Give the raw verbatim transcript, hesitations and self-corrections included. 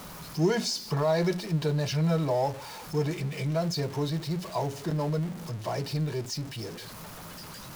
Wolff's Private International Law wurde in England sehr positiv aufgenommen und weithin rezipiert.